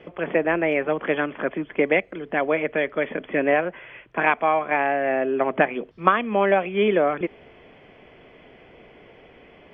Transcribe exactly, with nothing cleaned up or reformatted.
précédent dans les autres régions administratives du Québec. L'Outaouais est un cas exceptionnel par rapport à l'Ontario. Même Mont-Laurier, là, les